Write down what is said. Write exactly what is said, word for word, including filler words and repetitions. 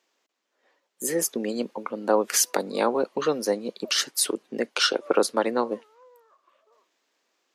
"Ze zdumieniem oglądały wspaniałe urządzenie i przecudny krzew rozmarynowy."